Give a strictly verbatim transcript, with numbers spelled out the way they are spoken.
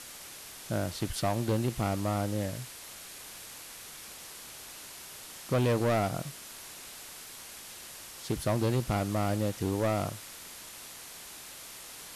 สิบสองเดือนที่ผ่านมาเนี่ยก็เรียกว่าสิบสองเดือนที่ผ่านมาเนี่ยถือว่า